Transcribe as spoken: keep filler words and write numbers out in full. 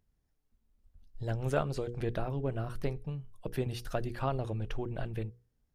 Langsam sollten wir darüber nachdenken, ob wir nicht radikalere Methoden anwenden.